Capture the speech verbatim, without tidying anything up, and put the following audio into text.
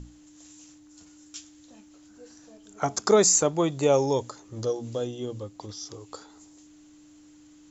открой с собой диалог долбоеба кусок